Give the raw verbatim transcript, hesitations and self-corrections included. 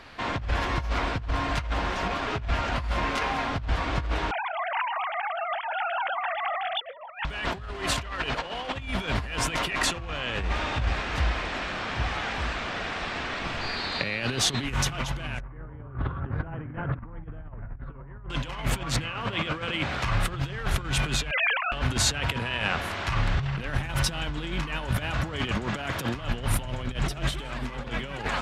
This will be a touchback. Deciding not to bring it out. So here are the Dolphins now. They get ready for their first possession of the second half. Their halftime lead now evaporated. We're back to level following that touchdown moment ago.